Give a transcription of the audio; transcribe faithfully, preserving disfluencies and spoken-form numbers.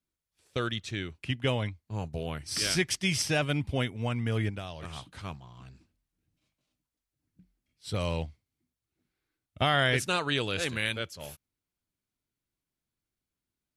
thirty-two. Keep going. Oh, boy. Yeah. sixty-seven point one million dollars. Oh, come on. So, all right. It's not realistic. Hey, man. That's all.